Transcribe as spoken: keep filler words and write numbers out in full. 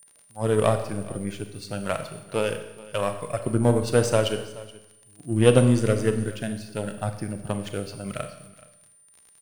moraju aktivno promišljati o svojem razvoju. To je, evo, ako, ako bi mogao sve sažeti u jedan izraz, jednu rečenicu, to je aktivno promišljaju o svojem razvoju.